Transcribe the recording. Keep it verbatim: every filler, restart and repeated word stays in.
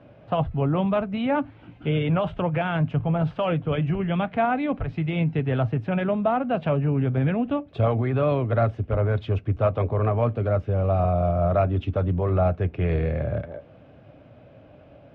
Softball Lombardia, e il nostro gancio come al solito è Giulio Macario, presidente della sezione lombarda. Ciao Giulio, benvenuto. Ciao Guido, grazie per averci ospitato ancora una volta, grazie alla Radio Città di Bollate che